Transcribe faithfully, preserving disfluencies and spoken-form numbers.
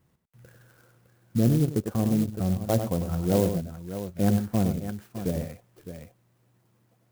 Many of the comments on cycling are relevant and funny today.